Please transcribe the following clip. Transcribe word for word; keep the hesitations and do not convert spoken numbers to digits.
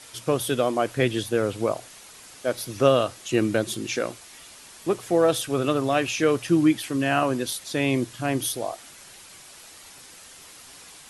It's posted on my pages there as well. That's The Jim Benson Show. Look for us with another live show two weeks from now in this same time slot.